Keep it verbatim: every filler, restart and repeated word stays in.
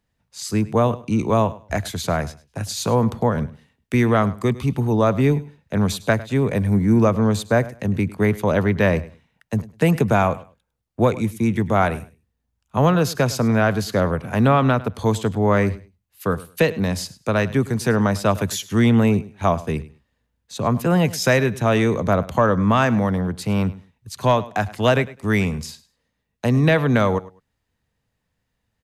Sleep well, eat well, exercise. That's so important. Be around good people who love you and respect you and who you love and respect, and be grateful every day. And think about what you feed your body. I want to discuss something that I've discovered. I know I'm not the poster boy for fitness, but I do consider myself extremely healthy. So I'm feeling excited to tell you about a part of my morning routine. It's called Athletic Greens. I never know